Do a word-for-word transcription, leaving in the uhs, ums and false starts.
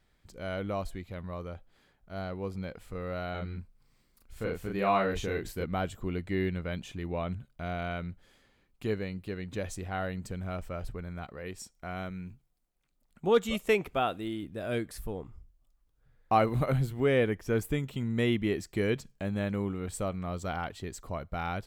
uh, last weekend rather, uh, wasn't it for um, for for the Irish Oaks that Magical Lagoon eventually won, um, giving giving Jessie Harrington her first win in that race. Um, what do you think about the the Oaks form? I, I was weird because I was thinking maybe it's good, and then all of a sudden I was like, actually, it's quite bad.